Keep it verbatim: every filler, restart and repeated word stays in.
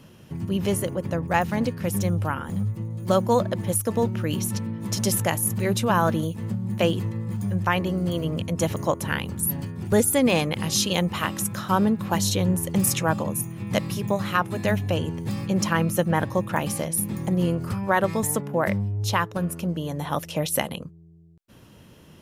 We visit with the Reverend Kristen Braun, local Episcopal priest, to discuss spirituality, faith, and finding meaning in difficult times. Listen in as she unpacks common questions and struggles that people have with their faith in times of medical crisis and the incredible support chaplains can be in the healthcare setting.